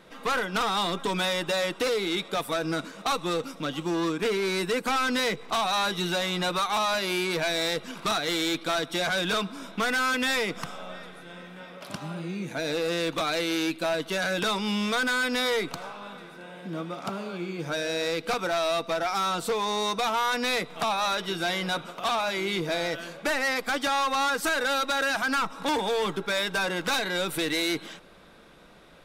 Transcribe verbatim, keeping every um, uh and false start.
वरना तुम्हें देती कफन, अब मजबूरी दिखाने आज ज़ैनब आई है, भाई का चहलम मनाने आई है, भाई का चहलम मनाने ज़ैनब आई है, कब्र पर आंसू बहाने आज ज़ैनब आई है, बेकजवा सर बरहना ऊंट पे दर दर फिरी,